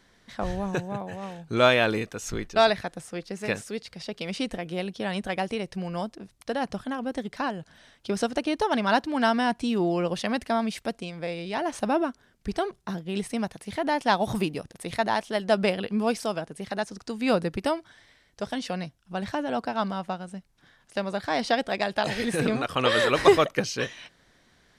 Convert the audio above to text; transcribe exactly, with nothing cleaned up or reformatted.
וואו, וואו, וואו. לא היה לי את הסוויץ' הזה. לא הולך את הסוויץ' הזה, סוויץ' קשה, כי מי שהתרגל, כאילו, אני התרגלתי לתמונות, ואתה יודע, התוכן הרבה יותר קל. כי בסוף אתה כאילו, טוב, אני מעלה תמונה מהטיול, רושמת כמה משפטים, ויאללה, סבבה. פתאום הרילסים, אתה צריך לדעת לערוך וידאו, אתה צריך לדעת לדבר, voice over, אתה צריך לדעת לעשות כתוביות, ופתאום תוכן שונה. אבל לך זה לא קרה המעבר הזה. אז למזלך, ישר התרגלת על הרילסים. נכון, אבל זה לא פחות קשה.